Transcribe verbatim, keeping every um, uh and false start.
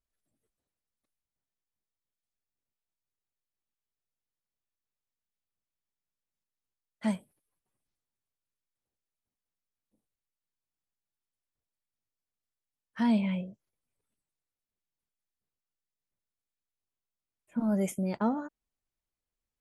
はい。はいはい。そうですね。